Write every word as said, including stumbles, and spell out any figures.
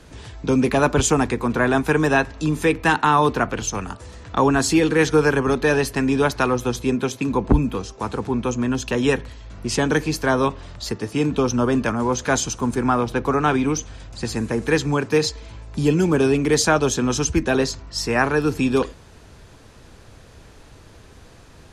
donde cada persona que contrae la enfermedad infecta a otra persona. Aún así, el riesgo de rebrote ha descendido hasta los doscientos cinco puntos, cuatro puntos menos que ayer, y se han registrado setecientos noventa nuevos casos confirmados de coronavirus, sesenta y tres muertes, y el número de ingresados en los hospitales se ha reducido